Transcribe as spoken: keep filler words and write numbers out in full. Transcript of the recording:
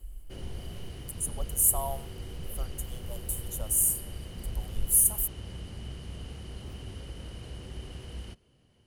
So what does Psalm thirteen then teach us to believe? Suffering.